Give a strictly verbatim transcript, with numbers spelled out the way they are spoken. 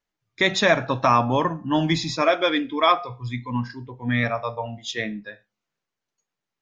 Ché certo Tabor non vi si sarebbe avventurato così conosciuto com'era da don Viciente.